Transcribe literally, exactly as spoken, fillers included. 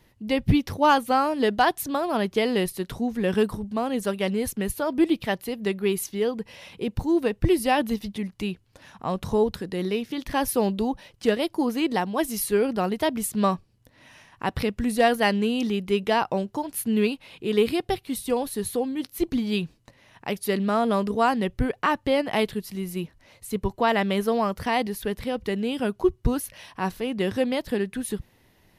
Depuis trois ans, le bâtiment dans lequel se trouve le regroupement des organismes sans but lucratif de Gracefield éprouve plusieurs difficultés, entre autres de l'infiltration d'eau qui aurait causé de la moisissure dans l'établissement. Après plusieurs années, les dégâts ont continué et les répercussions se sont multipliées. Actuellement, l'endroit ne peut à peine être utilisé. C'est pourquoi la Maison Entraide souhaiterait obtenir un coup de pouce afin de remettre le tout sur pied.